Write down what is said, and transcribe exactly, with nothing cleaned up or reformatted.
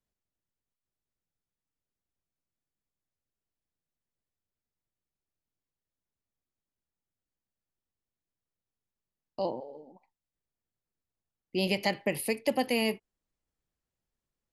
O tiene que estar perfecto para te...